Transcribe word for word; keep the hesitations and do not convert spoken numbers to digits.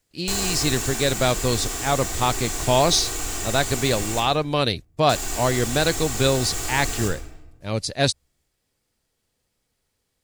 Easy to forget about those out-of-pocket costs. Now, that could be a lot of money, but are your medical bills accurate? Now, it's estimated